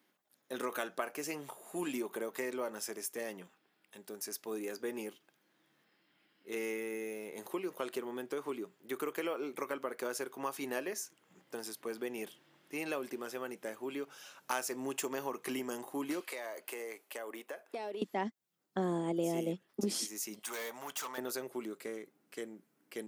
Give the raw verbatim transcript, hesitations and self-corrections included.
El Rock al Parque es en julio, creo que lo van a hacer este año. Entonces podrías venir eh, en julio, cualquier momento de julio. Yo creo que lo, el Rock al Parque va a ser como a finales, entonces puedes venir en la última semanita de julio. Hace mucho mejor clima en julio que, que, que ahorita. Que ahorita. Ah, dale, sí, dale. Sí, sí, sí, sí. Llueve mucho menos en julio que, que, que